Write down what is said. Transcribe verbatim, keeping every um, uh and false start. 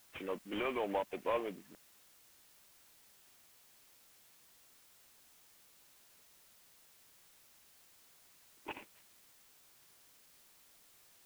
Biliyor musun o muhabbet var mıydı?